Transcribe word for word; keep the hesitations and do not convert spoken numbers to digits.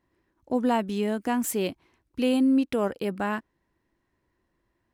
अब्ला बियो गांसे प्लेइन मिटर एबा